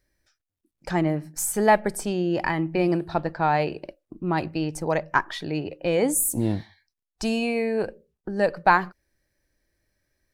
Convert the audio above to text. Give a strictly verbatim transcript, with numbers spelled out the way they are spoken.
kind of celebrity and being in the public eye might be to what it actually is. Yeah. Do you look back